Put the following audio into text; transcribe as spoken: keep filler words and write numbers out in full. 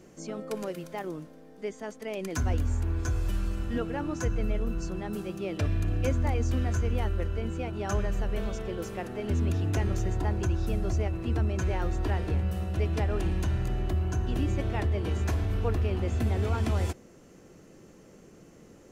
Cómo evitar un desastre en el país. Logramos detener un tsunami de hielo. Esta es una seria advertencia y ahora sabemos que los carteles mexicanos están dirigiéndose activamente a Australia, declaró I. Y dice cárteles, porque el de Sinaloa no es